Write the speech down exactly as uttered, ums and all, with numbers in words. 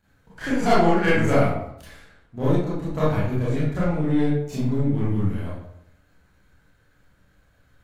큰 사고를 내는 사람. 머리끝부터 발끝까지 흙탕물에 뒹군 물굴레요.